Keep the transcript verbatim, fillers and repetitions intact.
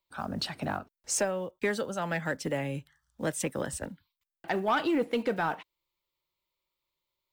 com and check it out. So here's what was on my heart today. Let's take a listen. I want you to think about